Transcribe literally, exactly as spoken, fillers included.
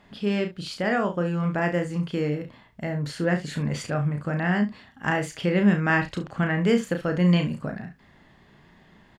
که بیشتر آقایون بعد از اینکه صورتشون اصلاح میکنن از کرم مرطوب کننده استفاده نمیکنن.